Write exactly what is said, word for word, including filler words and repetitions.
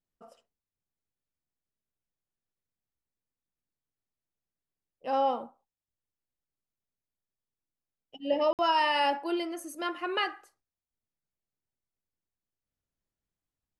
اه، اللي هو كل الناس اسمها محمد.